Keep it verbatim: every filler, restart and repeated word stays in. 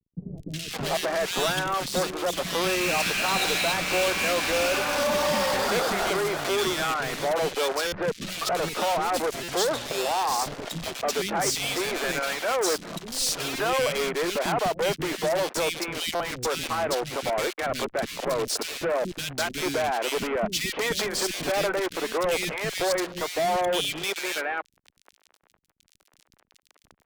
Up ahead, Brown forces up a three off the top of the backboard, no good. fifty-three forty-nine, Bartlesville wins it. That is Carl Albert's fourth loss of the tight season. And I know it's snow aided, but how about both these Bartlesville teams playing for a title tomorrow? They kind of put that close, but still, not too bad. It will be a championship Saturday for the girls and boys tomorrow evening and after.